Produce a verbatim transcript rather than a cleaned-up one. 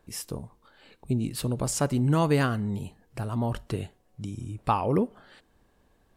Cristo. Quindi sono passati nove anni dalla morte di Paolo